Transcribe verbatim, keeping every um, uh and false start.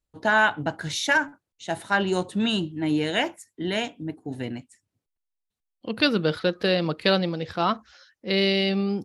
אותה בקשה שהפכה להיות מניירת למקוונת. אוקיי, זה בהחלט מקל, אני מניחה.